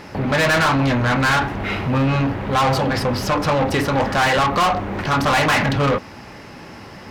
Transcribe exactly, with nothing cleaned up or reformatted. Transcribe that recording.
กูไม่ได้แนะนำมึงอย่างนั้นนะมึงเราส่งไปสงบจิตสงบใจแล้วก็ทำสไลด์ใหม่กันเถอะ